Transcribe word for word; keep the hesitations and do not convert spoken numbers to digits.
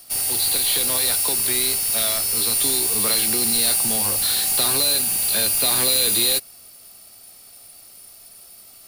Podstrčeno, jakoby za tu vraždu nijak mohl. Tahle, tahle věc